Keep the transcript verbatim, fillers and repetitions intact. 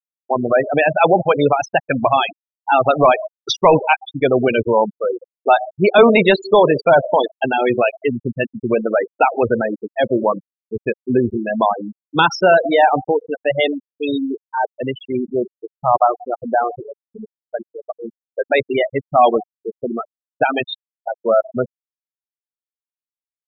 won the race. I mean, at one point he was about a second behind. And I was like, right, Stroll's actually going to win a Grand Prix. Like, he only just scored his first point, and now he's like in contention to win the race. That was amazing. Everyone was just losing their mind. Massa, yeah, unfortunate for him, he had an issue with his car bouncing up and down. But basically, yeah, his car was, was pretty much damaged. That's where